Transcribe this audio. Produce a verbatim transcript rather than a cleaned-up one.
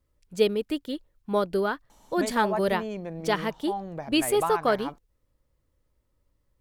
ଯେମିତିକି ମଦୁଆ ଓ ଝାଙ୍ଗୋରା, ଯାହାକି ବିଶେଷ କରି